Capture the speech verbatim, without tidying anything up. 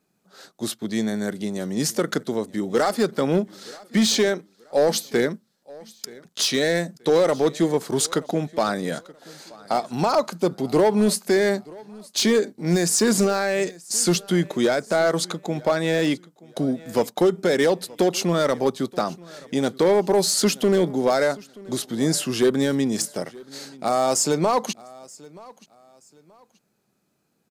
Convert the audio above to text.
господин енергийния министър, като в биографията му пише още, че той е работил в руска компания. А малката подробност е, че не се знае също и коя е тая руска компания и в кой период точно е работил там. И на този въпрос също не отговаря господин служебния министър. А, след малко